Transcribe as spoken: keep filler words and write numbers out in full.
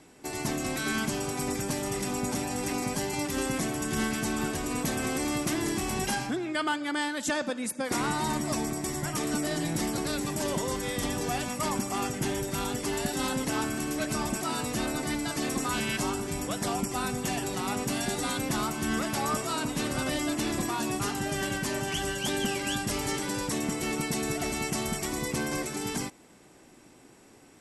Manca me ne c'è per disperato per non sapere questo del favore quel compagno nella nella quel compagno nella vita che comanda quel compagno nella nella quel compagno nella vita che comanda